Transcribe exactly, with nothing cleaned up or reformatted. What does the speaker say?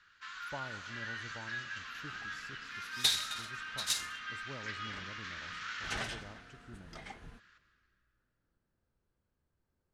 five Medals of Honor, and fifty-six Distinguished Service Crosses, as well as many other medals, are handed out to crew members.